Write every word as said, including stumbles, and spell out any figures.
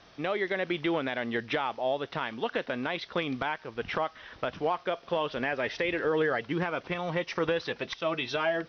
know you're going to be doing that on your job all the time. Look at the nice clean back of the truck. Let's walk up close, and as I stated earlier, I do have a panel hitch for this if it's so desired.